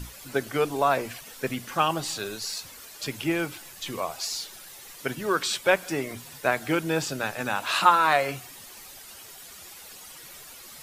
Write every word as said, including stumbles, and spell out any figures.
the good life that he promises to give to us. But if you were expecting that goodness and that, and that high,